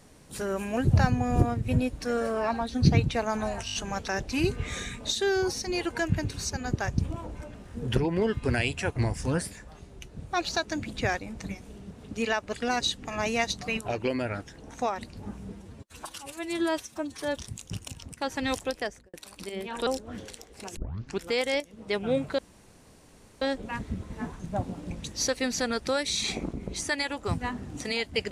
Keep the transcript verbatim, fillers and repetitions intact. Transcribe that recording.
Mult am venit, am ajuns aici la nouă jumătate și să ne rugăm pentru sănătate. Drumul până aici, cum a fost? Am stat în picioare, în tren. De la Bârlaș până la Iași, trei ore. Aglomerat. Foarte. Am venit la Sfântă ca să ne ocrotească de tot, putere, de muncă, să fim sănătoși și să ne rugăm, să ne ierte